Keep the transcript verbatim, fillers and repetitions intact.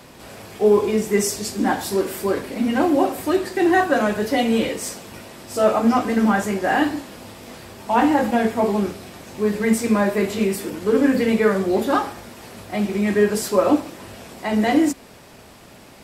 Or is this just an absolute fluke? And you know what? Flukes can happen over ten years. So I'm not minimising that. I have no problem with rinsing my veggies with a little bit of vinegar and water and giving it a bit of a swirl. And that is